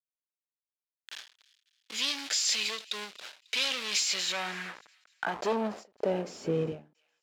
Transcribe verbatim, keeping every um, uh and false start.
винкс ютуб первый сезон одиннадцатая серия